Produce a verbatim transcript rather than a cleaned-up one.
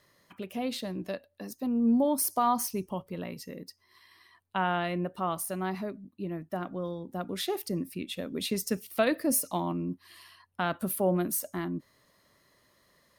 application that has been more sparsely populated uh, in the past, and I hope you know that will that will shift in the future, which is to focus on uh, performance and